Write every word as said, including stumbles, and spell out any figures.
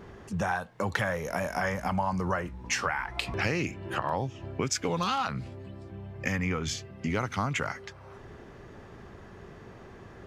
that, okay, I, I, I'm on the right track. Hey, Carl, what's going on? And he goes, you got a contract.